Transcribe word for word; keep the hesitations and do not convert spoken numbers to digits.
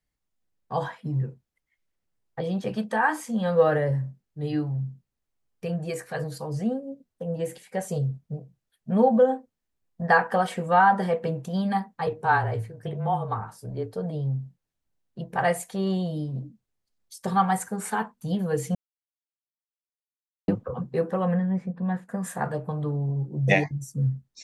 Horrível. A gente aqui tá assim agora, meio. Tem dias que faz um solzinho, tem dias que fica assim, nubla, dá aquela chuvada repentina, aí para, aí fica aquele mormaço o dia todinho. E parece que se torna mais cansativo, assim. Eu, eu pelo menos me sinto mais cansada quando o dia, É, é assim.